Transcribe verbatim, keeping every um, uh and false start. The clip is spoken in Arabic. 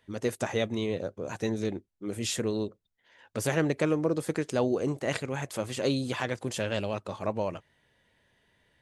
ما تفتح يا ابني هتنزل، مفيش ردود. بس احنا بنتكلم برضو فكرة لو انت اخر واحد، فمفيش اي حاجة تكون شغالة، ولا كهرباء ولا